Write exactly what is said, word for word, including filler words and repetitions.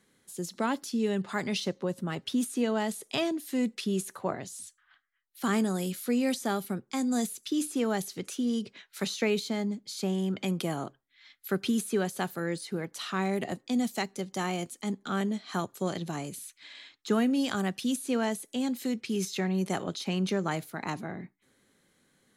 This is brought to you in partnership with my P C O S and Food Peace course. Finally, free yourself from endless P C O S fatigue, frustration, shame, and guilt. For P C O S sufferers who are tired of ineffective diets and unhelpful advice, join me on a P C O S and Food Peace journey that will change your life forever.